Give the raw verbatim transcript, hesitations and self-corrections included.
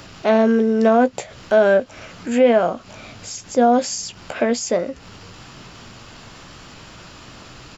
am not a real salesperson.